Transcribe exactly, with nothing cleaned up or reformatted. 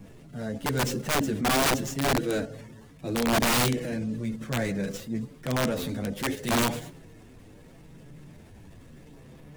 Uh, give us attentive minds. It's the end of a, a long day, and we pray that you guard us from kind of drifting off